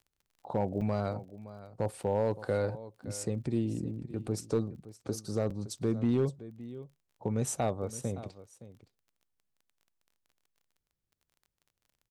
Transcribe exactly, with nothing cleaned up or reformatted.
com alguma, alguma fofoca, fofoca e sempre, sempre depois, todo, depois, depois que os adultos bebiam, bebiam começava, começava sempre. sempre.